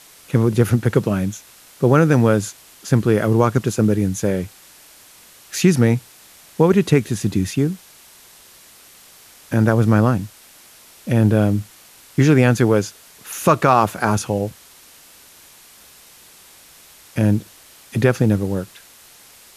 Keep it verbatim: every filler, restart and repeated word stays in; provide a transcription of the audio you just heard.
came up with different pickup lines. But one of them was simply, I would walk up to somebody and say, "Excuse me, what would it take to seduce you?" And that was my line. And um, usually the answer was, "Fuck off, asshole." And it definitely never worked.